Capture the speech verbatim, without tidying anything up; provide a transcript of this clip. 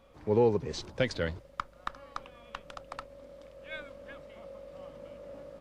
Well, all the best. Thanks, Terry.